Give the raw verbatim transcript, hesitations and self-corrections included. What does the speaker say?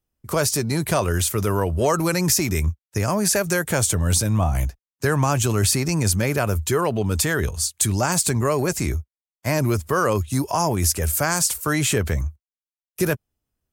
Requested new colors for their award-winning seating, they always have their customers in mind. Their modular seating is made out of durable materials to last and grow with you. And with Burrow, you always get fast, free shipping. Get a